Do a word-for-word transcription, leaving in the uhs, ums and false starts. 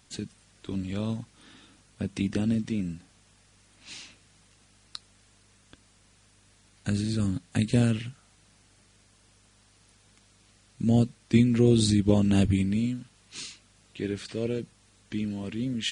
دنیا و دیدن دین. عزیزان، اگر ما دین رو زیبا نبینیم گرفتار بیماری میشیم.